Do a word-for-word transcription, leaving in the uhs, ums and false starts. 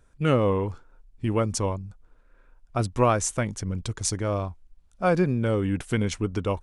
"No," he went on, as Bryce thanked him and took a cigar. "I didn't know you'd finish with the doctor.